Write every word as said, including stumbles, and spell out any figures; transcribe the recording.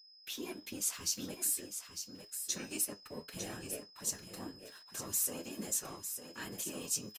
피엠피 사십 맥스, 줄기세포 배양액 화장품 더 세린에서 안티에이징